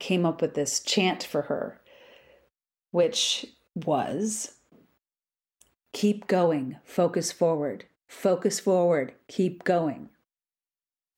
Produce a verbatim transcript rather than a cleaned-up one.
came up with this chant for her, which was, keep going, focus forward, focus forward, keep going.